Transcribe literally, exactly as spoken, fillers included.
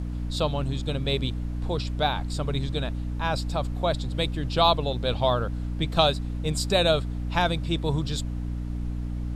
someone who's going to maybe push back, somebody who's going to ask tough questions, make your job a little bit harder, because instead of having people who just